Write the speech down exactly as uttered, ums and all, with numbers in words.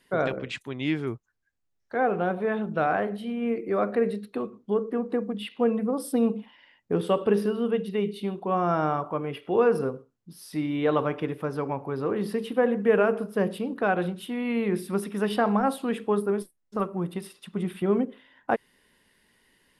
com o tempo Cara, disponível? cara, na verdade, eu acredito que eu vou ter o tempo disponível sim. Eu só preciso ver direitinho com a, com a minha esposa se ela vai querer fazer alguma coisa hoje. Se tiver liberado tudo certinho, cara, a gente, se você quiser chamar a sua esposa também, se ela curtir esse tipo de filme,